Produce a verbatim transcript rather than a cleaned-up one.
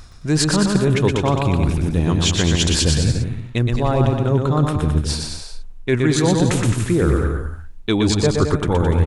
This confidential talking with Madame, strange to say, implied no confidence. It resulted from fear. It was deprecatory.